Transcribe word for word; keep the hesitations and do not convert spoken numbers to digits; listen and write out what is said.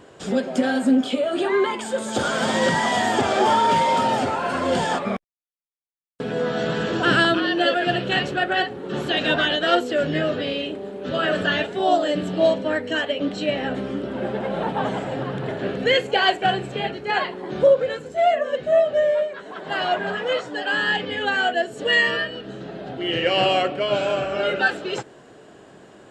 What doesn't kill you makes you stronger. I'm never gonna catch my breath. Say goodbye to those who knew me. Boy, was I a fool in school for cutting gym. This guy's gonna stand to death. Hope he doesn't say it like me. I really wish that I knew how to swim. We are gone. We must be.